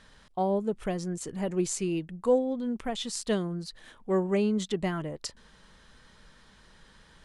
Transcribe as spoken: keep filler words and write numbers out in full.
All the presents it had received, gold and precious stones, were ranged about it.